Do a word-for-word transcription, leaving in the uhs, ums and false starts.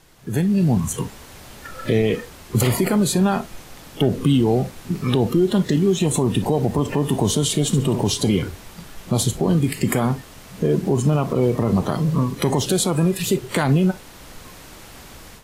Δεν είναι μόνο αυτό. Ε, βρεθήκαμε σε ένα τοπίο το οποίο ήταν τελείως διαφορετικό από πρώτο πρώτο του είκοσι τέσσερα σχέση με το είκοσι τρία. Να σας πω ενδεικτικά ε, ορισμένα ε, πράγματα. Mm. Το είκοσι τέσσερα δεν έτρεχε κανένα